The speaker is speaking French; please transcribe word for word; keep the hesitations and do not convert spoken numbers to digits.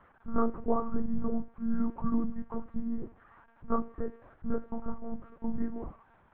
vingt-trois résidence Le Clos du Templier, vingt-sept, neuf cent quarante, Aubevoye